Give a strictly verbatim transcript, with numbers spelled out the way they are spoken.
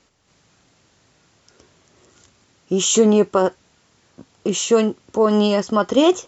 еще не по еще по не смотреть.